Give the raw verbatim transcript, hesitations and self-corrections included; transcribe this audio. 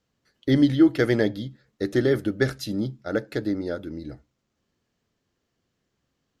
Emilio Cavenaghi est élève de Bertini à l'Accademia de Milan.